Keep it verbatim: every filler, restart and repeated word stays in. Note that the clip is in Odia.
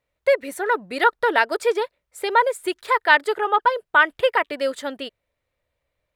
ମତେ ଭୀଷଣ ବିରକ୍ତ ଲାଗୁଛି ଯେ ସେମାନେ ଶିକ୍ଷା କାର୍ଯ୍ୟକ୍ରମ ପାଇଁ ପାଣ୍ଠି କାଟିଦେଉଛନ୍ତି।